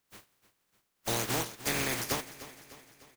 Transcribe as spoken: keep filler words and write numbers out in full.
Almost